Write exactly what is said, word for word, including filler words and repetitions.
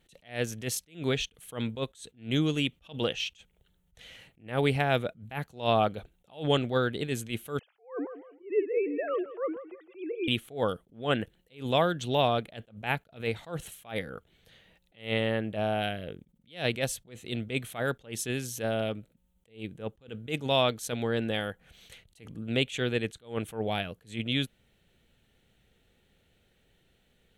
as distinguished from books newly published. Now we have backlog. All one word. It is the first eighty-four. One, a large log at the back of a hearth fire. And, uh, yeah, I guess within big fireplaces, uh, they, they'll put a big log somewhere in there to make sure that it's going for a while. Because you can use